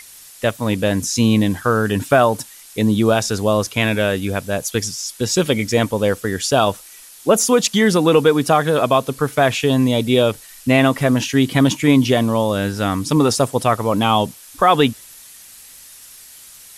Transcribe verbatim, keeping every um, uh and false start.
definitely been seen and heard and felt in the U S as well as Canada. You have that spe- specific example there for yourself. Let's switch gears a little bit. We talked about the profession, the idea of nanochemistry, chemistry in general, as um, some of the stuff we'll talk about now probably